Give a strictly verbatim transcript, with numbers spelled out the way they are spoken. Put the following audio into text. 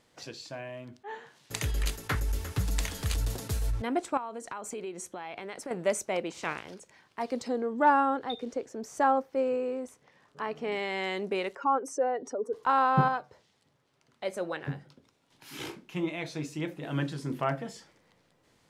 It's a shame. Number twelve is L C D display, and that's where this baby shines. I can turn around, I can take some selfies, I can be at a concert, tilt it up. It's a winner. Can you actually see if the image is in focus?